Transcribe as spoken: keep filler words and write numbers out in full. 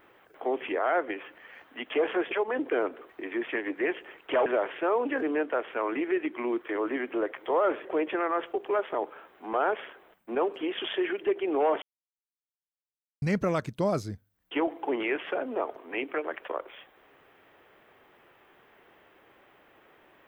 confiáveis de que essa está aumentando. Existem evidências que a utilização de alimentação livre de glúten ou livre de lactose é frequente na nossa população, mas não que isso seja o diagnóstico. Nem para lactose? Que eu conheça, não, nem para lactose.